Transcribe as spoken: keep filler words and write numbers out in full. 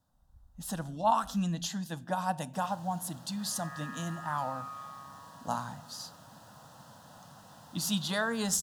Instead of walking in the truth of God, that God wants to do something in our lives. You see, Jairus